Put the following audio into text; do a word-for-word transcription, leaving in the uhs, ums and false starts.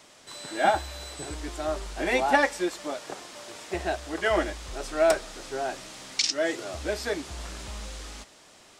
Yeah. That was a good time. It ain't wow. Texas, but yeah. We're doing it. That's right. That's right. Right. So. Listen,